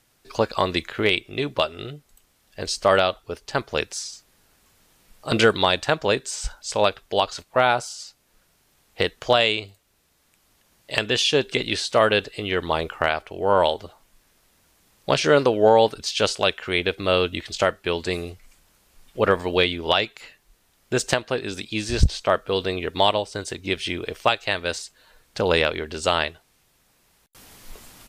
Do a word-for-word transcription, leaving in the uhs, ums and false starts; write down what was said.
Click on the Create New button and start out with Templates. Under My Templates, select Blocks of Grass, hit play, and this should get you started in your Minecraft world. Once you're in the world, it's just like creative mode. You can start building whatever way you like. This template is the easiest to start building your model since it gives you a flat canvas to lay out your design.